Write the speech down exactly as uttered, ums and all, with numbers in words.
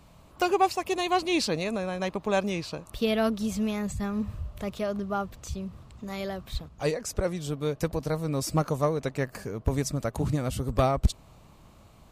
To chyba takie najważniejsze, nie? Naj, najpopularniejsze. Pierogi z mięsem, takie od babci. Najlepsze. A jak sprawić, żeby te potrawy no, smakowały tak jak, powiedzmy, ta kuchnia naszych babci?